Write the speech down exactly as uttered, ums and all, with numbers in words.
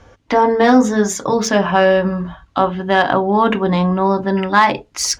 Don Mills is also home of the award-winning Northern Lights